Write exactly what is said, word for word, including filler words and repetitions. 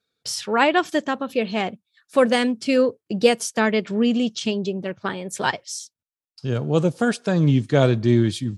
right off the top of your head for them to get started really changing their clients' lives? Yeah, well, the first thing you've got to do is you've